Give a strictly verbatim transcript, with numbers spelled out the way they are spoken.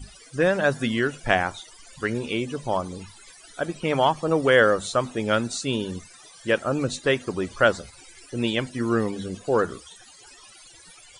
Then, as the years passed, bringing age upon me, I became often aware of something unseen, yet unmistakably present, in the empty rooms and corridors.